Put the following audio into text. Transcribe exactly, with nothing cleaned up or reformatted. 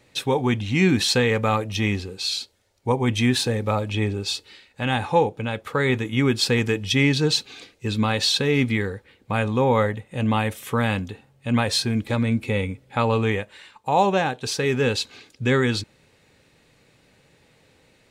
What would you say about Jesus? What would you say about Jesus? And I hope and I pray that you would say that Jesus is my Savior, my Lord, and my friend, and my soon-coming King. Hallelujah. All that to say this, there is